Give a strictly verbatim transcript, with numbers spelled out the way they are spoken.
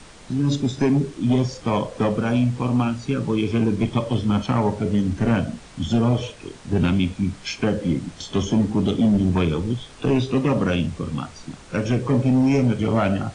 W związku z tym jest to dobra informacja, bo jeżeli by to oznaczało pewien trend wzrostu dynamiki szczepień w stosunku do innych województw, to jest to dobra informacja. Także kontynuujemy działania